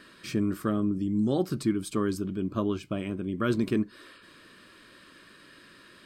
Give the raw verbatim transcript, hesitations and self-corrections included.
from the multitude of stories that have been published by Anthony Breznican.